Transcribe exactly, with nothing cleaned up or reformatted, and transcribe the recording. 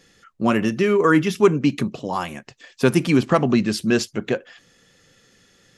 wanted to do, or he just wouldn't be compliant. So I think he was probably dismissed because